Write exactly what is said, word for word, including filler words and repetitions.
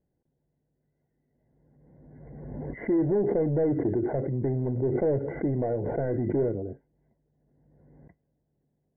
She is also noted as having been one of the first female Saudi journalists.